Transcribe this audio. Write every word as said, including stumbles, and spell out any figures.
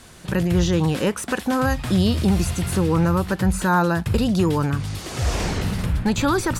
продвижение экспортного и инвестиционного потенциала региона. Началось обсуждение